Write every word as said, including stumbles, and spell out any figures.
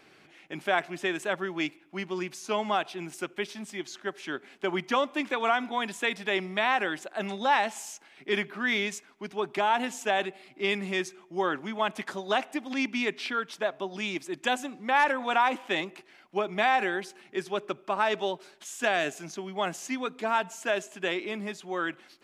In fact, we say this every week, we believe so much in the sufficiency of Scripture that we don't think that what I'm going to say today matters unless it agrees with what God has said in His Word. We want to collectively be a church that believes. It doesn't matter what I think. What matters is what the Bible says. And so we want to see what God says today in His Word.